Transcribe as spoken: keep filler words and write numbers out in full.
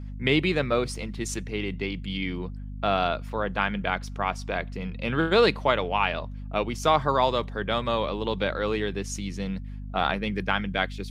maybe the most anticipated debut uh, for a Diamondbacks prospect in, in really quite a while. Uh, we saw Geraldo Perdomo a little bit earlier this season. Uh, I think the Diamondbacks just